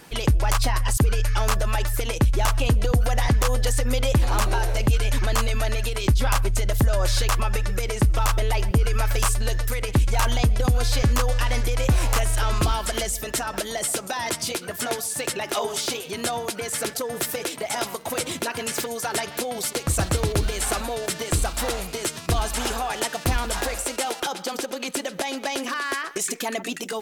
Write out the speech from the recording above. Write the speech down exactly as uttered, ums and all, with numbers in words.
Watch out, I spit it on the mic, feel it. Y'all can't do what I do, just admit it. I'm about to get it, money, money, get it. Drop it to the floor, shake my big bitties, bopping like did it. My face look pretty, y'all ain't doing shit new, I done did it. Cause I'm marvelous, fantabulous, a bad chick. The flow sick like oh shit, you know this, I'm too fit to ever quit. Knocking these fools out like pool sticks. I do this, I move this, I prove this. Bars be hard like a pound of bricks. It go up, jumps the boogie to the bang bang high. It's the kind of beat that go